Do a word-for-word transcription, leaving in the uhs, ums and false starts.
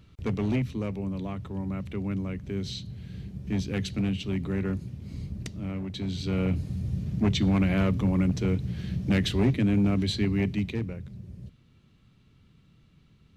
The belief level in the locker room after a win like this is exponentially greater, uh, which is uh, what you want to have going into next week. And then obviously we had D K back.